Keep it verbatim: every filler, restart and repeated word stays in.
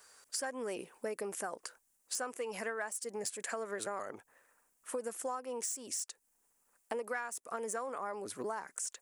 Suddenly, Wakem felt something had arrested Mister Tulliver's arm, for the flogging ceased, and the grasp on his own arm was relaxed.